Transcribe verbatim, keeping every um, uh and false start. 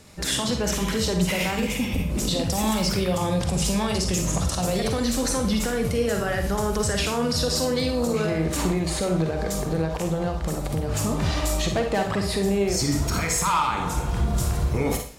Tout changer parce qu'en plus j'habite à Paris. J'attends, est-ce qu'il y aura un autre confinement et est-ce que je vais pouvoir travailler. quatre-vingt-dix pour cent du temps était euh, voilà, dans, dans sa chambre, sur son lit ou... Euh... J'ai foulé le sol de la, de la cour d'honneur pour la première fois. J'ai pas été impressionnée. C'est très sale. On